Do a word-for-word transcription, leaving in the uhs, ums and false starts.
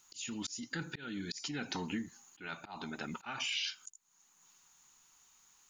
Question aussi impérieuse qu'inattendue de la part de madame H.